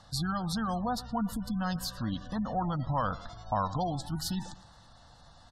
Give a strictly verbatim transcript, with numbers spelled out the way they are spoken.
zero zero West one hundred fifty-ninth Street in Orland Park. Our goal is to exceed